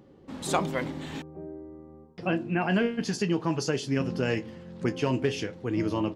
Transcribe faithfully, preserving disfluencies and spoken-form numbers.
something. I, now, I noticed in your conversation the other day with John Bishop when he was on a